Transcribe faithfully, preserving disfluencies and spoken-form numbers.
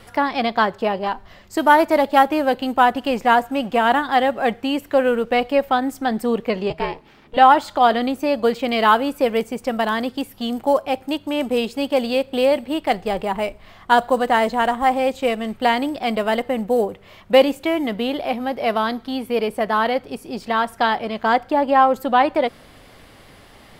का इनेकाद किया गया। सूबाई तरक्याती वर्किंग पार्टी के इजलास में ग्यारह अरब अड़तीस करोड़ रुपए के फंड्स मंजूर कर लिए गए। लॉर्ड्स कॉलोनी से गुलशन रावी सीवरेज सिस्टम बनाने की स्कीम को एक्निक में भेजने के लिए क्लियर भी कर दिया गया है। आपको बताया जा रहा है chairman planning and development board barrister Nabeel Ahmad ऐवान की ज़ेर सदारत इस इजलास का इनेकाद किया गया और सूबाई तरक्की